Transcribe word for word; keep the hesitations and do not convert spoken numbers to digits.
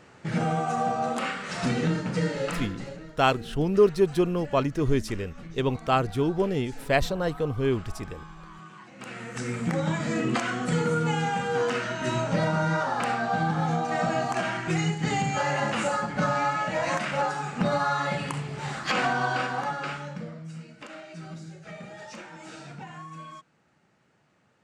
তার সৌন্দর্যের জন্য পালিত হয়েছিলেন এবং তার যৌবনে ফ্যাশন আইকন হয়ে উঠেছিলেন।